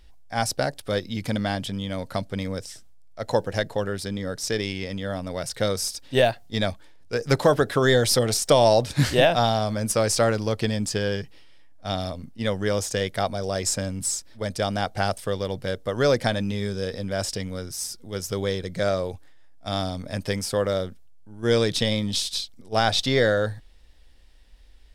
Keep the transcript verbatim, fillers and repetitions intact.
aspect, but you can imagine, you know, a company with a corporate headquarters in New York City and you're on the West Coast. Yeah. You know, the, the corporate career sort of stalled. Yeah. um, and so I started looking into, um, you know, real estate, got my license, went down that path for a little bit, but really kind of knew that investing was, was the way to go. Um, and things sort of really changed last year.